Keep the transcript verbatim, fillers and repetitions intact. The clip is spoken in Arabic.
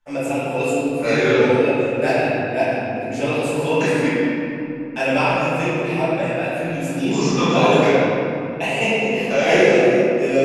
محمد سعد وخلاص وكفايه ايوه الموضوع ده. لا لا، مش ده اللي حصل خالص. انا بعد الفيلم بحبه، يعني بعد الفيلم بسنين مصطفى قال لك. عمر. ايوه.